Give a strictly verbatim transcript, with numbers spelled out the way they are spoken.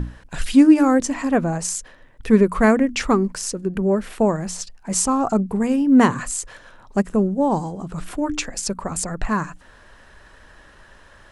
A few yards ahead of us, through the crowded trunks of the dwarf forest, I saw a gray mass, like the wall of a fortress across our path.